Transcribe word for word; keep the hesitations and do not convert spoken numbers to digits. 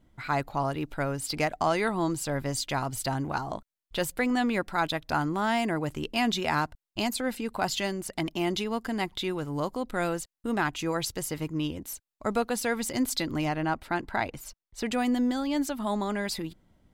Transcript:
high-quality pros to get all your home service jobs done well. Just bring them your project online or with the Angie app, answer a few questions, and Angie will connect you with local pros who match your specific needs. Or book a service instantly at an upfront price. So join the millions of homeowners who